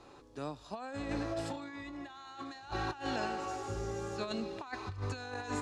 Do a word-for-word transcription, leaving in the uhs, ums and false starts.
Doch heut früh nahm er alles und packte es